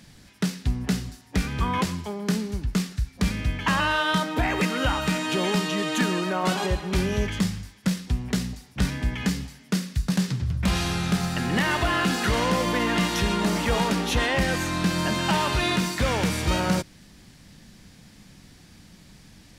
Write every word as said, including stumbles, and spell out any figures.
I pay with love, don't you do not admit. And now I'm growing to your chest, and off it goes my